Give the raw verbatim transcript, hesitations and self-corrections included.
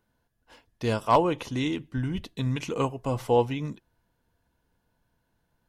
Der Raue Klee blüht in Mitteleuropa vorwiegend